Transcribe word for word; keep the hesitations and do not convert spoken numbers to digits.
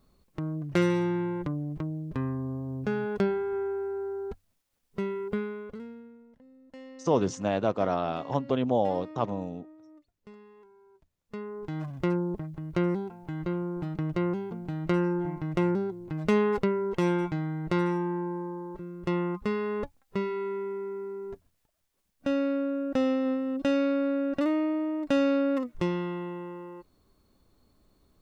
そうですね。だから、本当にもう多分、